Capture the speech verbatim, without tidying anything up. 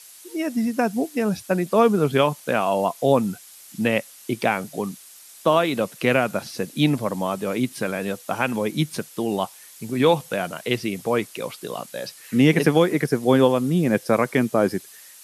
mietin sitä, että mun mielestäni toimitusjohtajalla on ne ikään kuin taidot kerätä sen informaatio itselleen, jotta hän voi itse tulla niin kuin johtajana esiin poikkeustilanteessa. Niin, eikä, Et, se voi, eikä se voi olla niin, että sä rakentaisit